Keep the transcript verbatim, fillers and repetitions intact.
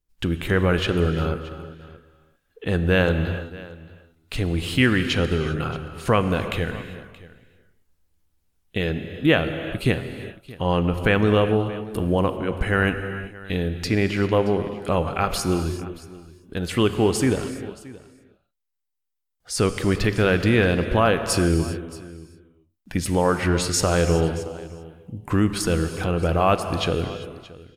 Do we care about each other or not? And then, can we hear each other or not from that caring? And yeah, we can. On a family level, the one a parent and teenager level, oh, absolutely. And it's really cool to see that. So can we take that idea and apply it to these larger societal groups that are kind of at odds with each other?